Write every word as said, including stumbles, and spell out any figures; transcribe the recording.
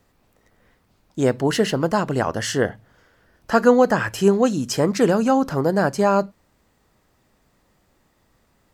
也不是什么大不了的事。他跟我打听我以前治疗腰疼的那家